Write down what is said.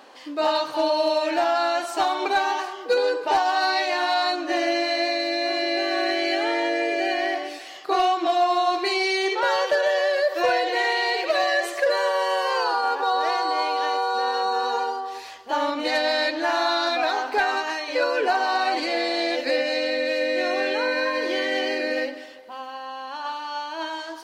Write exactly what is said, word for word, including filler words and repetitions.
bajo la sombra d'un payande, como mi madre fue negra esclava, también la barca yo la llevé.